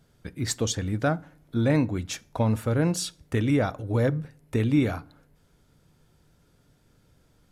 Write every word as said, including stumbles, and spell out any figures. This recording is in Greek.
ιστοσελίδα language conference τελεία web τελεία